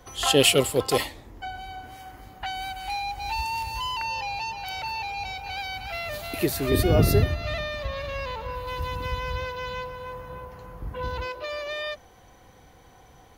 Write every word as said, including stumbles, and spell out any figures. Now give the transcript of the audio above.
শেষ ওর পথে। কিছু কিছু আছে